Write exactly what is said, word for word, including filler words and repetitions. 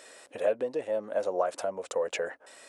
It had been to him as a lifetime of torture.